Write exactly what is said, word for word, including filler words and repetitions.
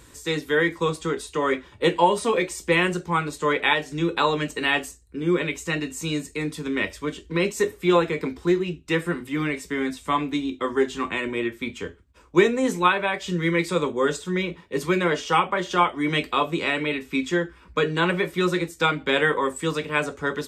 stays very close to its story. It also expands upon the story, adds new elements, and adds new and extended scenes into the mix, which makes it feel like a completely different viewing experience from the original animated feature. When these live-action remakes are the worst for me is when they're a shot-by-shot remake of the animated feature, but none of it feels like it's done better or feels like it has a purpose